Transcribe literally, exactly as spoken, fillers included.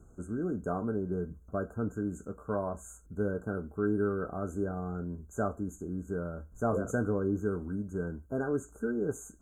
was really dominated by countries across the kind of greater ASEAN, Southeast Asia, South yeah. and Central Asia region. And I was curious,